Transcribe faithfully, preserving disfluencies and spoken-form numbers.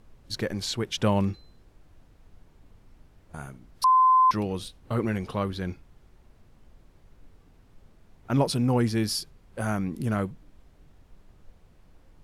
is getting switched on. Um, drawers opening and closing. And lots of noises, um, you know,